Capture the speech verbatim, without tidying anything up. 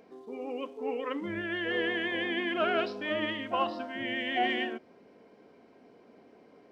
Por mí estivas vil